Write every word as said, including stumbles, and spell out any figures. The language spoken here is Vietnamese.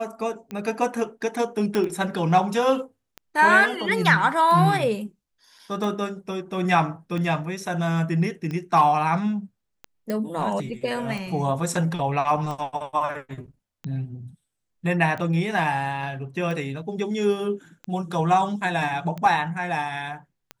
có nó có có thơ, có thơ tương tự săn cầu lông chứ. Tôi Đó á, thì tôi nó nhìn. nhỏ Ừ. thôi. tôi tôi tôi tôi tôi nhầm tôi nhầm với sân ờ, tennis tennis to lắm. Đúng Nó rồi, tôi chỉ kêu mà. ờ, phù hợp với sân cầu lông thôi. Ừ. Nên là tôi nghĩ là luật chơi thì nó cũng giống như môn cầu lông hay là bóng bàn hay là